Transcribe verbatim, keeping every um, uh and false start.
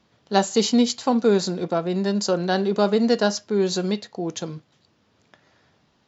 Lass dich nicht vom Bösen überwinden, sondern überwinde das Böse mit Gutem.